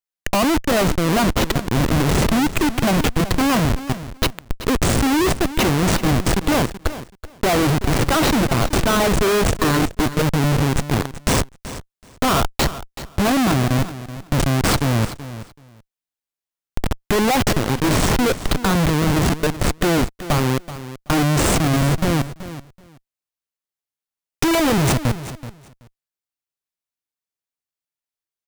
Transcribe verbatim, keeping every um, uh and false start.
On Thursday lunch, in a slightly country town, it seems that Jules wants a dog. There is a discussion about sizes and within his boots. But her mind is elsewhere. The letter is slipped under Elizabeth's bed by unseen hand. Dear Elizabeth,